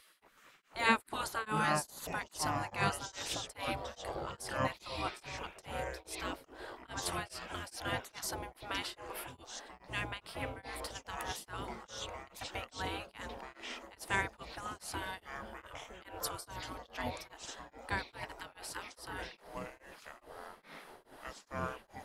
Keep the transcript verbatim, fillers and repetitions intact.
Yeah, of course I've always spoken to some of the girls on the initial team, like asking their thoughts and what teams and stuff. Um, it's always nice to know to get some information before, you know, making a move to the W S L. Um, it's a big league and it's very popular, so, um, and it's also everyone's dream to go play the W S L, so.